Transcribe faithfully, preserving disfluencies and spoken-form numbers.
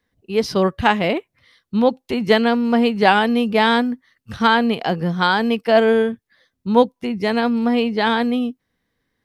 ये सोरठा है। मुक्ति जन्म महि जानी ज्ञान, खानि अघहानि कर। मुक्ति जन्म महि जानी